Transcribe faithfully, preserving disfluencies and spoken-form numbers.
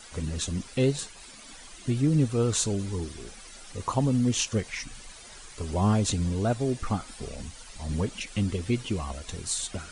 organism is the universal rule, the common restriction, the rising level platform on which individualities stand.